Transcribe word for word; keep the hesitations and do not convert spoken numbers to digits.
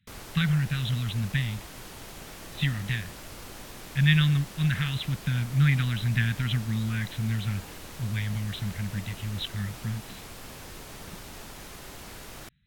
five hundred thousand dollars in the bank, zero debt. And then on the on the house with the million dollars in debt, there's a Rolex and there's a, a Lambo or some kind of ridiculous car up front.